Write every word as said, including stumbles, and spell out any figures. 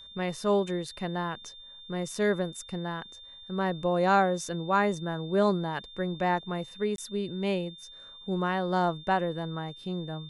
My soldiers cannot, my servants cannot, and my boyars and wise men will not bring back my three sweet maids, whom I love better than my kingdom.